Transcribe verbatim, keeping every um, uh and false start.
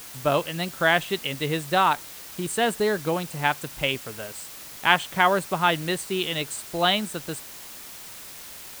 boat and then crash it into his dock. He says they are going to have to pay for this. Ash cowers behind Misty and explains that this